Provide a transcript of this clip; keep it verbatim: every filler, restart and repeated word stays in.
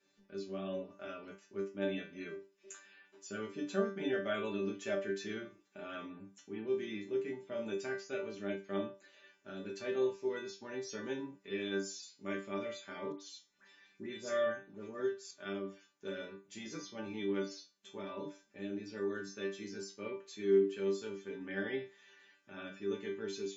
as well uh, with, with many of you. So if you turn with me in your Bible to Luke chapter two, um, we will be looking from the text that was read from. Uh, the title for this morning's sermon is My Father's House. These are the words of the Jesus when he was twelve, and these are words that Jesus spoke to Joseph and Mary. Uh, if you look at verses